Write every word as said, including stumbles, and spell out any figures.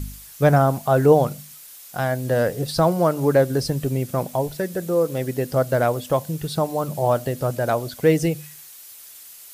when I'm alone. And uh, if someone would have listened to me from outside the door, maybe they thought that I was talking to someone, or they thought that I was crazy.